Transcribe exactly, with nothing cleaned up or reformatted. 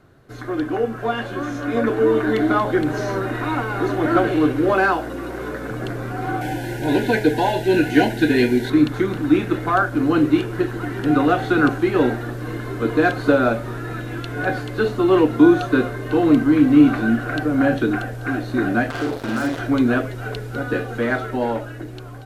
For the Golden Flashes and the Bowling Green Falcons. This one comes with one out. Well, it looks like the ball's going to jump today. We've seen two leave the park and one deep hit into left center field. But that's uh, that's just a little boost that Bowling Green needs. And as I mentioned, you see a nice, a nice swing. That got that fastball